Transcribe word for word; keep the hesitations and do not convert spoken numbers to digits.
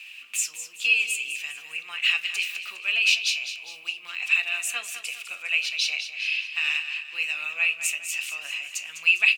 or years even, or we might have a difficult relationship, or we might have had ourselves a difficult relationship uh, with our own sense of fatherhood, and we recognise